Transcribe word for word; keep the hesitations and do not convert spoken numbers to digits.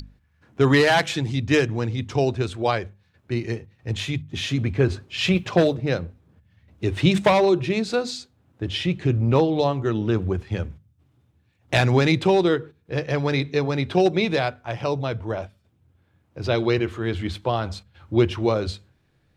The reaction he did when he told his wife, and she, she because she told him, if he followed Jesus, that she could no longer live with him. And when he told her, and when he, and when he told me that, I held my breath as I waited for his response, which was,